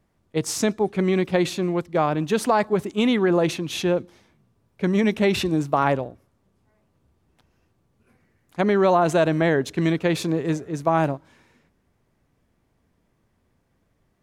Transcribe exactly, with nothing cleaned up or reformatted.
It's simple communication with God. And just like with any relationship, communication is vital. How many realize that in marriage? Communication is, is vital.